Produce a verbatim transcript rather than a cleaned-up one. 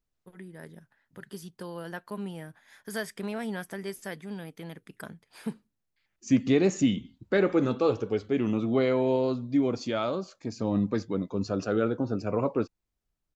por ir allá. Porque si toda la comida, o sea, es que me imagino hasta el desayuno de tener picante. Si quieres, sí, pero pues no todos. Te puedes pedir unos huevos divorciados que son, pues bueno, con salsa verde, con salsa roja, pero